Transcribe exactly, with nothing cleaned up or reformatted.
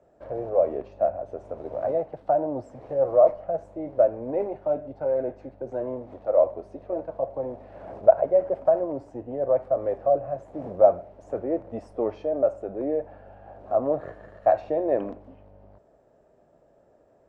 خیلی رایج‌تر هست استفاده کنید. اگر که فن موسیقی راک هستید و نمیخواید گیتار الکتریک بزنید، گیتار آکوستیک رو انتخاب کنید. و اگر که فن موسیقی راک و متال هستید و صدای دیستورشن و صدای همون خشن